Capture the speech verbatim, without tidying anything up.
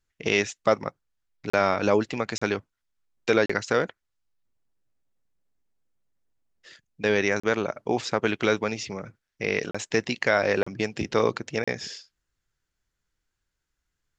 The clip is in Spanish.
Es Batman, la, la última que salió. ¿Te la llegaste a ver? Deberías verla. Uf, esa película es buenísima. Eh, la estética, el ambiente y todo que tienes.